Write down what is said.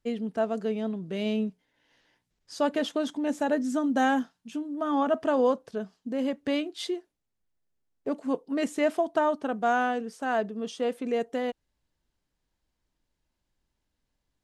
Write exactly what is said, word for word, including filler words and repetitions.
mesmo, estava ganhando bem. Só que as coisas começaram a desandar de uma hora para outra. De repente, eu co- comecei a faltar ao trabalho, sabe? O meu chefe, ele é até